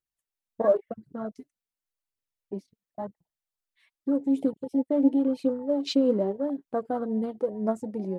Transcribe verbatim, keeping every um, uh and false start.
O zaten Yok işte kişisel gelişim ve şeyler de bakalım nerede nasıl biliyor.